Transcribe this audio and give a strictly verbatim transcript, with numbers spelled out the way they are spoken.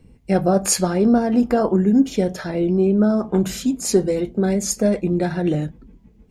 Er war zweimaliger Olympiateilnehmer und Vize-Weltmeister in der Halle.